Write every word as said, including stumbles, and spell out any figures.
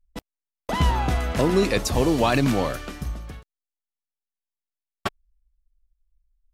Only at Total Wine and More.